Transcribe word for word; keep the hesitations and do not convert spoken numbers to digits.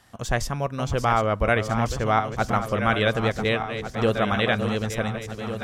O sea, ese amor no se va a evaporar, ese amor se va a transformar y ahora te voy a querer de otra manera, no voy a pensar en